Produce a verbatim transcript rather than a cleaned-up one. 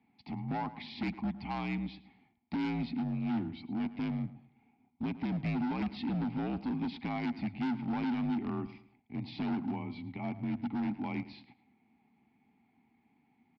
to mark sacred times, days, and years. Let them, let them be lights in the vault of the sky to give light on the earth. And so it was, and God made the great lights.